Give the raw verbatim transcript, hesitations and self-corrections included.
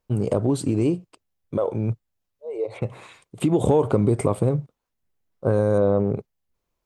اني ابوس ايديك. ما- في بخار كان بيطلع، فاهم؟ آم،